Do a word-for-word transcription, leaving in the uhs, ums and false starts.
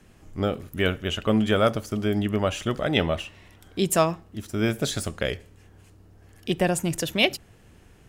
No wiesz, wiesz, jak on udziela, to wtedy niby masz ślub, a nie masz. I co? I wtedy też jest okej. I teraz nie chcesz mieć?